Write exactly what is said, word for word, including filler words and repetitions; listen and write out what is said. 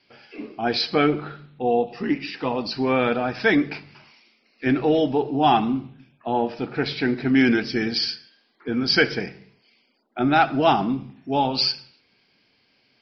I spoke or preached God's word, I think, in all but one of the Christian communities in the city. And that one was